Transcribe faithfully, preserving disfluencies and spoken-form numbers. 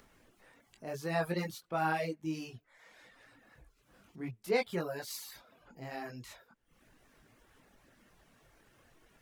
as evidenced by the ridiculous and